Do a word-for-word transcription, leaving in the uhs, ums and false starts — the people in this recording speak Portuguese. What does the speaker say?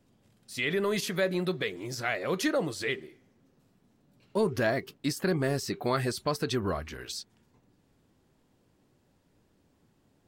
Se ele não estiver indo bem em Israel, tiramos ele. Odag estremece com a resposta de Rogers.